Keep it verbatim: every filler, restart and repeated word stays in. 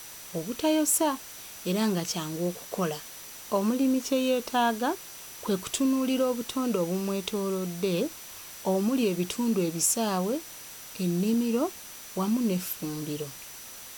obutayosa era nga kyangu okukola. Omulimi kye yeetaaga kwe kutunuulira obutonde obumwetoolodde omuli ebitundu ebisaawe, ennimiro wamu n'effumbiro.